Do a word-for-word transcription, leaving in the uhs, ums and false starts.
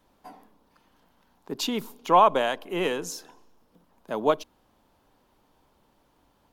The chief drawback is that what